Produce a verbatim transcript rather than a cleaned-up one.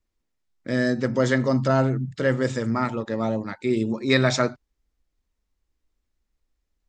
Eh, te puedes encontrar tres veces más lo que vale una aquí. Y en las, al-